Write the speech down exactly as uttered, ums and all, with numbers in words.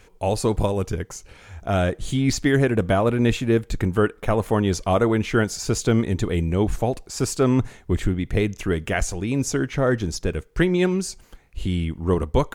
also politics. Uh, he spearheaded a ballot initiative to convert California's auto insurance system into a no-fault system, which would be paid through a gasoline surcharge instead of premiums. He wrote a book